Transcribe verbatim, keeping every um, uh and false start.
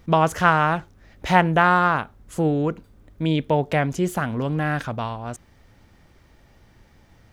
บอสคะแพนด้าฟู้ดมีโปรแกรมที่สั่งล่วงหน้าค่ะบอส